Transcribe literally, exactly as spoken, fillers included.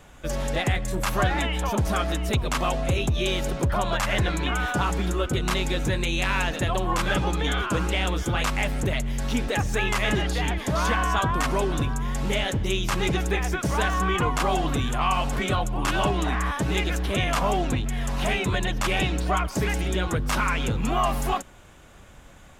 They act too friendly. Sometimes it take about eight years to become an enemy. I be looking niggas in their eyes that don't remember me, but now it's like F that, keep that same energy. Shots out the rollie. Nowadays niggas think success mean a rollie. R P Uncle Lonely, niggas can't hold me. Came in the game, dropped sixty and retired. Motherfucker.